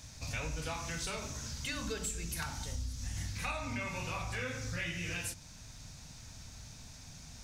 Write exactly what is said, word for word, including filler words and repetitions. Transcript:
Tell the doctor so. Do good, sweet captain. Come, noble doctor, pray thee let's